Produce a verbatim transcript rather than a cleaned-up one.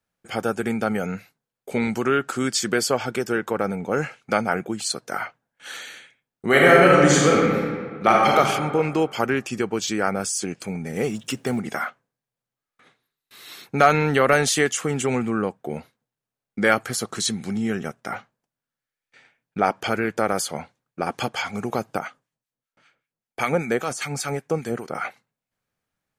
받아들인다면 공부를 그 집에서 하게 될 거라는 걸 난 알고 있었다. 왜냐하면 우리 집은 라파가 한 번도 발을 디뎌보지 않았을 동네에 있기 때문이다. 난 열한 시에 초인종을 눌렀고 내 앞에서 그 집 문이 열렸다. 라파를 따라서 라파 방으로 갔다. 방은 내가 상상했던 대로다.